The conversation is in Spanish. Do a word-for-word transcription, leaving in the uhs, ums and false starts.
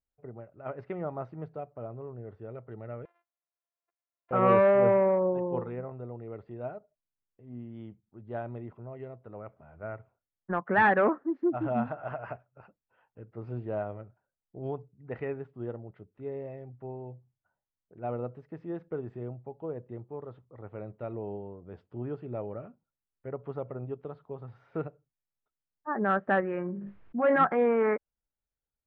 Primera, la- es que mi mamá sí me estaba pagando la universidad la primera vez, pero después me Oh, corrieron de la universidad y pues ya me dijo, no, yo no te lo voy a pagar. no, claro. Ajá. Entonces ya bueno, hubo- dejé de estudiar mucho tiempo. La verdad es que sí desperdicié un poco de tiempo res- referente a lo de estudios y laboral, pero pues aprendí otras cosas. Ah, no, está bien. Bueno, Y, eh,